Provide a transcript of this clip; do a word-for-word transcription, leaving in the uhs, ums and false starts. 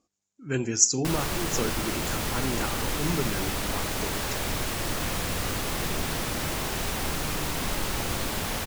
Wenn wir es so machen, sollten wir die Kampagne aber umbenennen in Aktualität.